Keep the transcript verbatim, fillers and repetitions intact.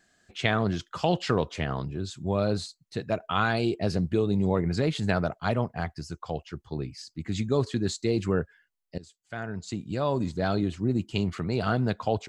challenges, cultural challenges, was to, that I, as I'm building new organizations now, that I don't act as the culture police, because you go through this stage where, as founder and C E O, these values really came from me. I'm the culture